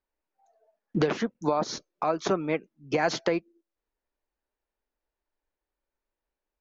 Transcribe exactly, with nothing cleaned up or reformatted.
The ship was also made gas-tight.